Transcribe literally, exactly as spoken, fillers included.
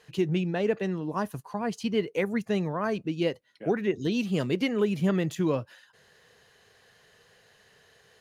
could be made up in the life of Christ. He did everything right, but yet yeah. where did it lead him? It didn't lead him into a